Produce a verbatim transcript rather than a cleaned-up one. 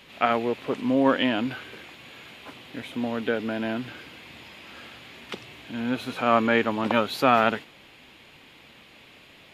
I will put more in. Here's some more dead men in. And this is how I made them on the other side.